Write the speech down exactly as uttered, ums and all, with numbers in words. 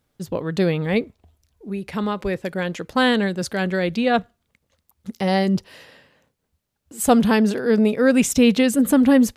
is what we're doing, right? We come up with a grander plan or this grander idea, and sometimes in the early stages, and sometimes